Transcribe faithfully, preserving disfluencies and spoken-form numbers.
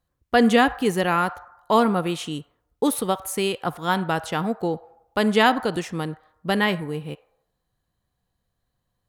پنجاب کی زراعت اور مویشی اس وقت سے افغان بادشاہوں کو پنجاب کا دشمن بنائے ہوئے ہے۔